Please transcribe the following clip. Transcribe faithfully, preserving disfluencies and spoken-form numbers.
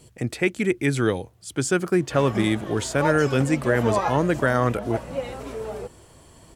and take you to Israel, specifically Tel Aviv, where Senator Lindsey Graham was on the ground with